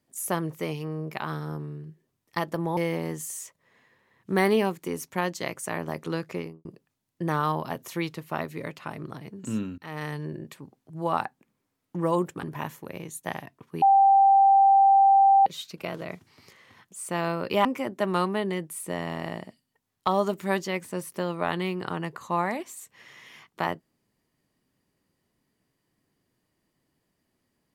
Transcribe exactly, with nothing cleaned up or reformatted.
something um, at the moment is many of these projects are like looking now at three to five year timelines mm. and what roadmap pathways that we together. So yeah, I think at the moment it's uh, all the projects are still running on a course, but